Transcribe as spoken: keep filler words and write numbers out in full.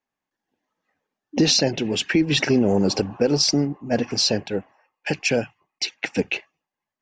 This center was previously known as the Beilinson Medical Center, Petah Tikva.